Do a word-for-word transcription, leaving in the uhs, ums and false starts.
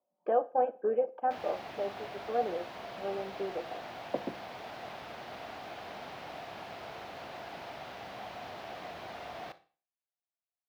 Still Point Buddhist Temple traces its lineage to Korean Buddhism.